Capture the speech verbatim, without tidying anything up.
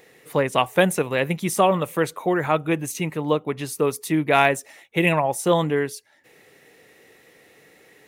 plays offensively. I think you saw in the first quarter how good this team could look with just those two guys hitting on all cylinders.